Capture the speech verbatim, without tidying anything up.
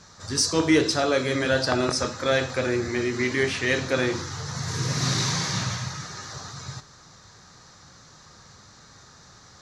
जिसको भी अच्छा लगे मेरा चैनल सब्सक्राइब करें, मेरी वीडियो शेयर करें।